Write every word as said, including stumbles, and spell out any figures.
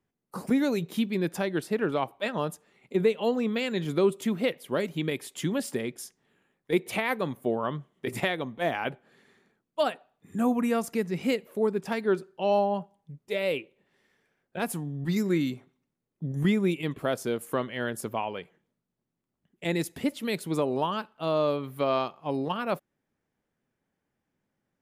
clearly keeping the Tigers hitters off balance, and they only manage those two hits, right? He makes two mistakes. They tag him for him. They tag him bad. But nobody else gets a hit for the Tigers all day. That's really, really impressive from Aaron Civale. And his pitch mix was a lot of uh, a lot of